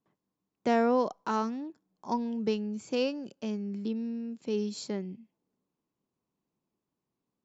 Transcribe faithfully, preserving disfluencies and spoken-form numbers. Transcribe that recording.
Darrell Ang Ong Beng Seng and Lim Fei Shen